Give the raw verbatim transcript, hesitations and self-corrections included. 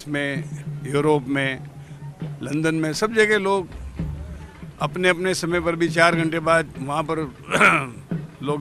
में, यूरोप में, लंदन में, सब जगह लोग अपने अपने समय पर भी चार घंटे बाद वहाँ पर लोग